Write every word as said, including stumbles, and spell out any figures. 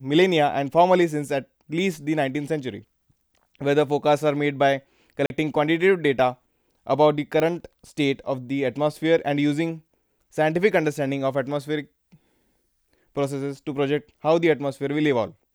millennia and formally since at least the nineteenth century. Weather forecasts are made by collecting quantitative data about the current state of the atmosphere and using scientific understanding of atmospheric processes to project how the atmosphere will evolve.